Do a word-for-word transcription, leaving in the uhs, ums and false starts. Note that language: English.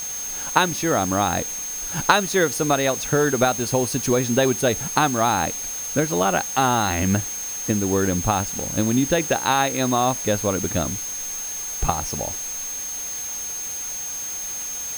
I'm sure I'm right. I'm sure if somebody else heard about this whole situation, they would say, I'm right. There's a lot of I'm in the word impossible. And when you take the I am off, guess what it becomes? Possible.